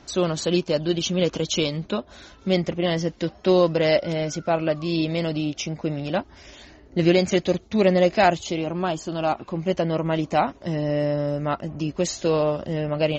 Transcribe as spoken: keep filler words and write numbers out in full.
sono salite a dodicimilatrecento, mentre prima del sette ottobre eh, si parla di meno di cinquemila. Le violenze e le torture nelle carceri ormai sono la completa normalità, eh, ma di questo eh, magari